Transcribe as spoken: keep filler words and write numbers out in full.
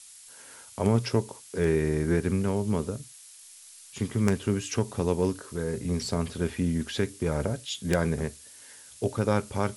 Ama çok e, verimli olmadı. Çünkü metrobüs çok kalabalık ve insan trafiği yüksek bir araç. Yani o kadar park